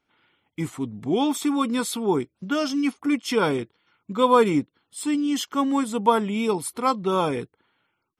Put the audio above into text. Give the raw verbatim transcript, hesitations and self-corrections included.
И футбол сегодня свой даже не включает. Говорит, сынишка мой заболел, страдает.